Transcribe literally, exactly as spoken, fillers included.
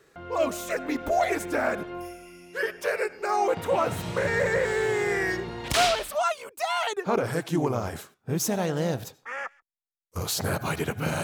Oh shit, me boy is dead! He didn't know it was me! Louis, why you dead? How the heck you alive? Who said I lived? Oh snap, I did it bad.